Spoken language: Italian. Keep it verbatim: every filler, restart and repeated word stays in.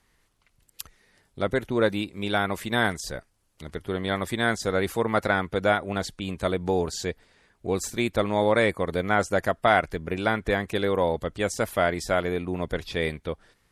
L'apertura di Milano Finanza. L'apertura di Milano Finanza, la riforma Trump dà una spinta alle borse. Wall Street al nuovo record, Nasdaq a parte, brillante anche l'Europa, Piazza Affari sale dell'uno per cento.